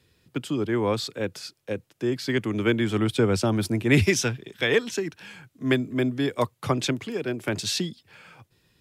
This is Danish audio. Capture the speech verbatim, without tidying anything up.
betyder det jo også, at, at det er ikke sikkert, at du nødvendigvis har lyst til at være sammen med sådan en kineser, reelt set, men, men ved at kontemplere den fantasi,